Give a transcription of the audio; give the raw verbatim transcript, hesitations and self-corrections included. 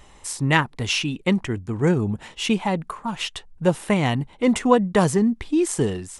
snapped as she entered the room, she had crushed the fan into a dozen pieces.